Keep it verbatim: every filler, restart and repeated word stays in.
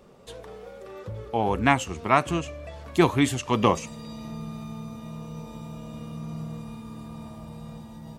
Ο Νάσος Μπράτσος και ο Χρήστος Κοντός.